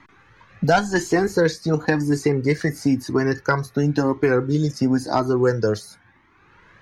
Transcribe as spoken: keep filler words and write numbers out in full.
Does the sensor still have the same deficits when it comes to interoperability with other vendors?